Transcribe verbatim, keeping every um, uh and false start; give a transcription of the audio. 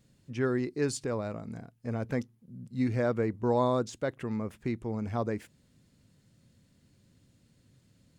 jury is still out on that. And I think you have a broad spectrum of people and how they